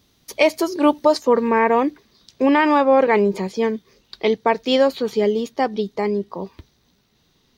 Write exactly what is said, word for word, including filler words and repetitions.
Estos grupos formaron una nueva organización, el Partido Socialista Británico.